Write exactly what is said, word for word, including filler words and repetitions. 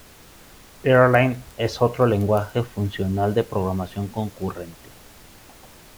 Erlang es otro lenguaje funcional de programación concurrente.